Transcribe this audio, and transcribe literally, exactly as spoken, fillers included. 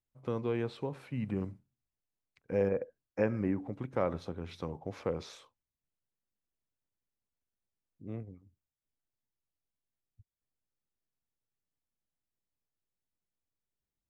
Tratando aí a sua filha. É, é meio complicado essa questão, eu confesso. Uhum.